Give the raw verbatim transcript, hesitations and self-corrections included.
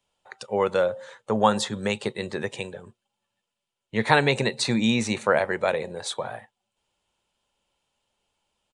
or the the ones who make it into the kingdom. You're kind of making it too easy for everybody in this way.